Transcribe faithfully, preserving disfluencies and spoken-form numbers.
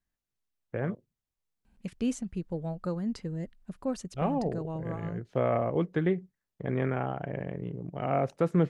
فاهم؟ If decent people won't go into it, of course it's bound to go اه all wrong. يعني فقلت ليه يعني انا يعني استثمر